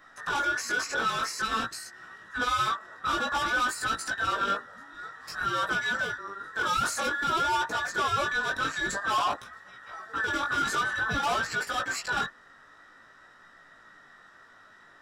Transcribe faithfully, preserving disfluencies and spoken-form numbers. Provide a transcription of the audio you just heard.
Adding six to lawsuits. Law, I'm about lawsuits together. The lawsuit, the law talks to argument of his law. The reason the laws just understand.